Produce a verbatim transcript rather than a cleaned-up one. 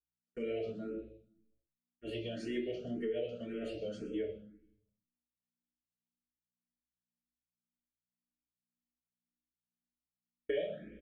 Pero así que así, pues como que voy a responder así con ese tío. ¿Qué?